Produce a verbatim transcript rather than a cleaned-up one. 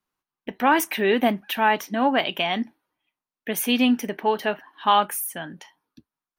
The prize crew then tried Norway again, proceeding to the port of Haugesund.